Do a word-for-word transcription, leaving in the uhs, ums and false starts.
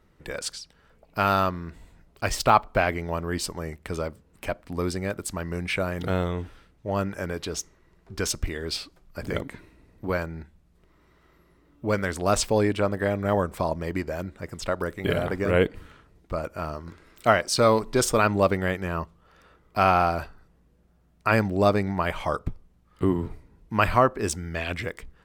discs. Um, I stopped bagging one recently because I've kept losing it. It's my Moonshine oh. one, and it just disappears, I think, yep. when when there's less foliage on the ground. Now we're in fall. Maybe then I can start breaking yeah, it out again. Right. But, um, all right, so disc that I'm loving right now, uh, I am loving my harp. Ooh. My harp is magic.